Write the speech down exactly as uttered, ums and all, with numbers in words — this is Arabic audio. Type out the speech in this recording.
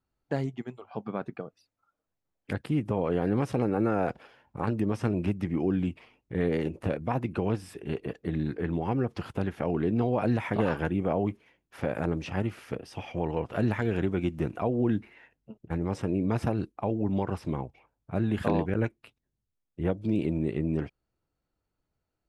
ده هيجي منه الحب بعد الجواز. اكيد اه. يعني مثلا انا عندي مثلا جدي بيقول لي آه، انت بعد الجواز آه، آه، ال- المعامله بتختلف قوي، لان هو قال لي حاجه صح. غريبه قوي. فانا مش عارف صح ولا غلط. قال لي حاجه غريبه جدا. اول يعني مثلا ايه مثل اول مره اسمعه. قال لي خلي اه. بالك يا ابني ان ان